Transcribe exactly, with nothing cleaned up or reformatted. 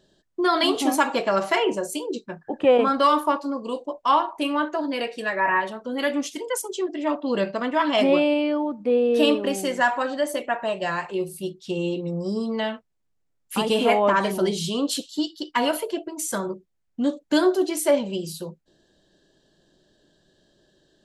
Não, nem tio, Uhum. sabe o que é que ela fez, a síndica? O quê? Mandou uma foto no grupo, ó, tem uma torneira aqui na garagem, uma torneira de uns trinta centímetros de altura, do tamanho de uma régua. Meu Quem Deus. precisar pode descer para pegar. Eu fiquei, menina, Ai, fiquei que retada. Eu falei, ódio. gente, que, que... Aí eu fiquei pensando no tanto de serviço